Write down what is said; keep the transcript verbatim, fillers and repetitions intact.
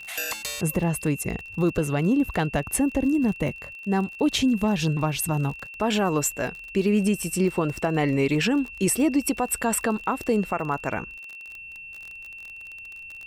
Здравствуйте! Вы позвонили в контакт-центр Ninotech. Нам очень важен ваш звонок. Пожалуйста, переведите телефон в тональный режим и следуйте подсказкам автоинформатора.